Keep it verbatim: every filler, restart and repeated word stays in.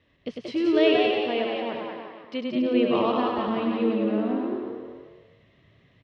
It's too late to play a part. Didn't you leave all that behind you in Rome?